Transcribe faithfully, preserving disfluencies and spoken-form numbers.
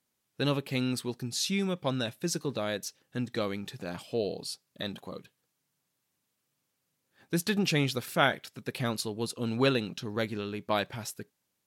then other kings will consume upon their physical diets and going to their whores." End quote. This didn't change the fact that the council was unwilling to regularly bypass the